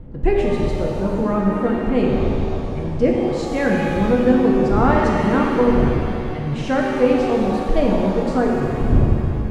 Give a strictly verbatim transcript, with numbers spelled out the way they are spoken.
The pictures he spoke of were on the front page, and Dick was staring at one of them with his eyes and mouth open, and his sharp face almost pale with excitement.